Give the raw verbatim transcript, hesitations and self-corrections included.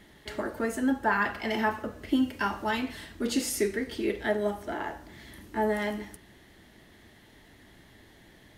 turquoise in the back, and they have a pink outline, which is super cute. I love that. And then